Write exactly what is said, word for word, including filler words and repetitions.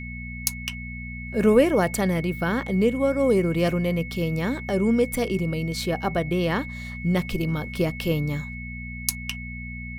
Rũĩ rwa Tana River nĩruo rũĩ rũrĩa rũnene Kenya rumĩte irĩma-inĩ cia Aberdare na kĩrĩma kĩa Kenya.